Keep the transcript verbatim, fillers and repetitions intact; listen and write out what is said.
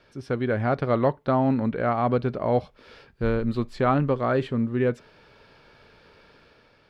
Es ist ja wieder härterer Lockdown und er arbeitet auch äh, im sozialen Bereich und will jetzt